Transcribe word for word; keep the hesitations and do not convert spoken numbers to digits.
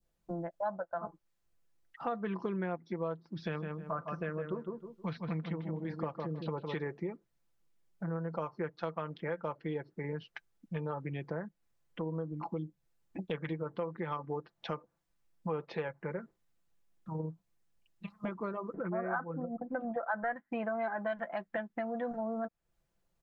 आप बताओ। हाँ बिल्कुल, मैं आपकी बात सहमत बात से सहमत हूँ। उस उनकी मूवीज काफी मतलब अच्छी रहती है। उन्होंने काफी अच्छा काम किया है, काफी एक्सपीरियंस्ड अभिनेता है। तो मैं बिल्कुल एग्री करता हूँ कि हाँ बहुत अच्छा, बहुत अच्छे एक्टर है। तो मेरे को ना, मैं और ये आप बोल रहा मतलब जो अदर हीरो या अदर एक्टर्स हैं वो जो मूवी